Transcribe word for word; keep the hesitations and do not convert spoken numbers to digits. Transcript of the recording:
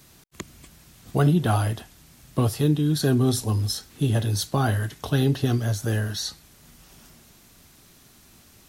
When he died, both Hindus and Muslims he had inspired claimed him as theirs.